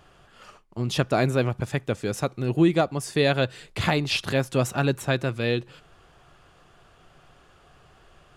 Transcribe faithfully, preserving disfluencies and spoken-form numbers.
Und Chapter eins ist einfach perfekt dafür. Es hat eine ruhige Atmosphäre, kein Stress, du hast alle Zeit der Welt.